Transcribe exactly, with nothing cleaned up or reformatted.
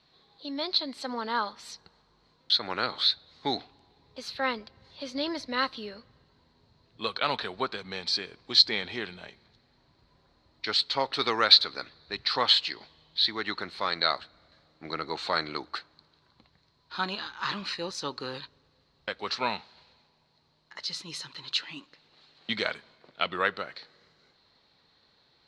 He mentioned someone else. Someone else? Who? His friend. His name is Matthew. Look, I don't care what that man said. We're staying here tonight. Just talk to the rest of them. They trust you. See what you can find out. I'm gonna go find Luke. Honey, I don't feel so good. Heck, what's wrong? I just need something to drink. You got it. I'll be right back.